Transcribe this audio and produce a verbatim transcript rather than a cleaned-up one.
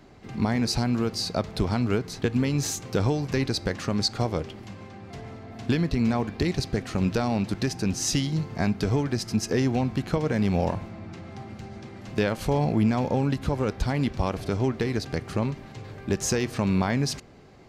minus one hundred up to one hundred, that means the whole data spectrum is covered. Limiting now the data spectrum down to distance c, and the whole distance a won't be covered anymore. Therefore, we now only cover a tiny part of the whole data spectrum, let's say from minus